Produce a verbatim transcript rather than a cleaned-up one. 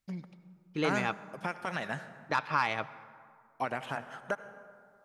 พี่เล่อ่ะนไหมครับภาคภาคไหนนะดับทายครับอ๋อดักทาย